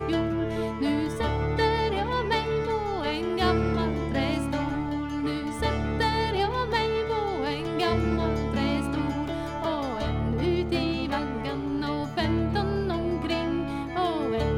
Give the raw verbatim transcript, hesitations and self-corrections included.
jul. Nu sätter jag mig på en gammal trästol. Nu sätter jag mig på en gammal trästol. Och en ut i vaggan och femton omkring. Och en